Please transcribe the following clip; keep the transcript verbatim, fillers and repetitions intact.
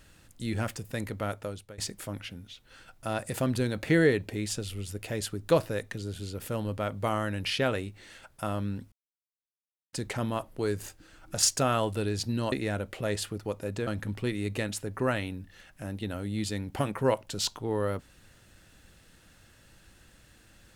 you have to think about those basic functions. Uh, if I'm doing a period piece, as was the case with Gothic, because this was a film about Byron and Shelley, um, to come up with a style that is not out of place with what they're doing, completely against the grain, and, you know, using punk rock to score a